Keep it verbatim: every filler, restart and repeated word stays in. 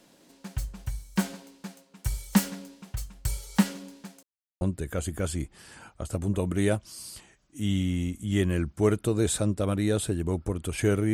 Monte, casi casi hasta Punta Umbría, y, y en el puerto de Santa María se llevó Puerto Sherry